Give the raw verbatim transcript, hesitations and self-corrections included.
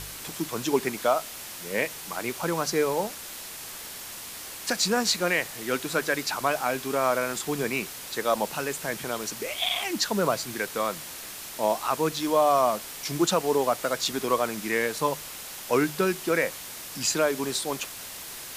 툭툭 던지고 올 테니까 네, 많이 활용하세요. 자, 지난 시간에 열두 살짜리 자말 알두라라는 소년이 제가 뭐 팔레스타인 편하면서 맨 처음에 말씀드렸던 어, 아버지와 중고차 보러 갔다가 집에 돌아가는 길에서 얼떨결에 이스라엘군이 쏜